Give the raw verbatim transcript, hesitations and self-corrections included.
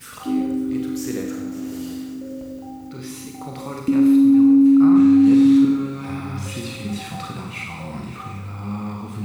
Et toutes ces lettres. Dossier contrôle C A F numéro un. Lettre, c'est définitif entrée d'argent, livret A, revenu